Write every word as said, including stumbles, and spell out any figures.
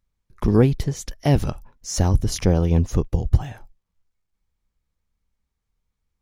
Greatest ever South Australian football player.